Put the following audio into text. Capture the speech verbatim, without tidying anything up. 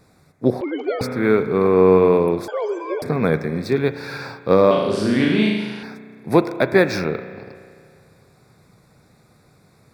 ухуйстве э, на этой неделе э, завели. Вот опять же,